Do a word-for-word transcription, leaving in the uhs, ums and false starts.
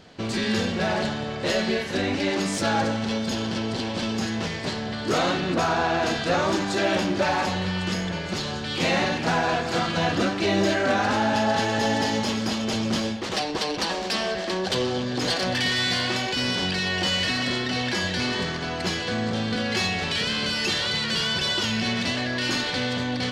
Tonight, everything inside. Run by, don't turn back. Can't hide from that look in their eye.